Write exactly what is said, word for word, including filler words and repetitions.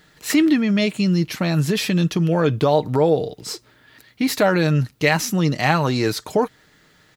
seemed to be making the transition into more adult roles. He starred in Gasoline Alley as Corky,